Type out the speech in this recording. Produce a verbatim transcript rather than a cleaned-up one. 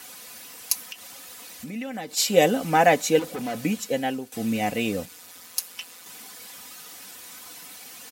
Milion achiel mar achiel kuom abich en alufu mia ariyo.